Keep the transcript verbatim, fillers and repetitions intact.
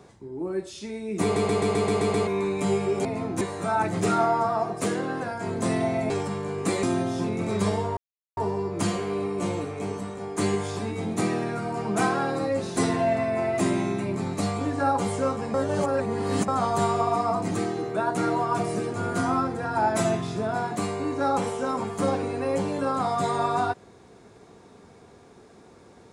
Would she hear if I called her name? Would she hold me if she knew my shame? There's always something wrong. The background walks in the wrong direction. There's always someone fucking hanging on.